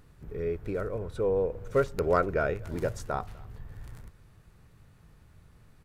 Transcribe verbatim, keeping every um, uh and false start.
a T R O. So first, the one guy, we got stopped.